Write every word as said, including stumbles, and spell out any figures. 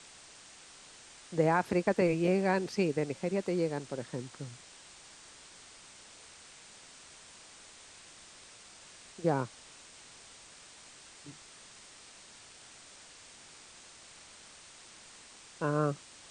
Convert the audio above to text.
De África te llegan, sí, de Nigeria te llegan, por ejemplo. Ya, ah,